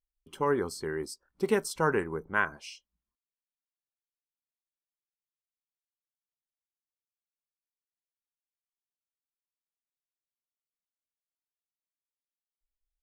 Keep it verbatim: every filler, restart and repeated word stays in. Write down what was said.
tutorial series to get started with MASH.